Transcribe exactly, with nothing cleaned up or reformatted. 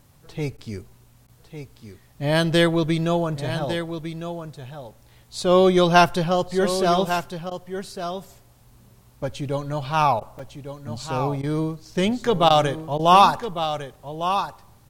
take you. Take you. And there will be no one to and help. And there will be no one to help. So you'll have to help so yourself. You'll have to help yourself. But you don't know how. But you don't know and how. So you think so about you it a lot. Think about it a lot.